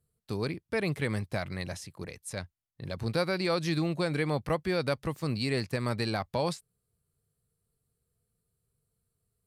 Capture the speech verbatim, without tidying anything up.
per incrementarne la sicurezza. Nella puntata di oggi dunque andremo proprio ad approfondire il tema della post